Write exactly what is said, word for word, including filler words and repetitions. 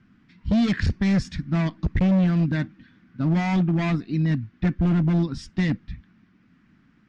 He expressed the opinion that the world was in a deplorable state.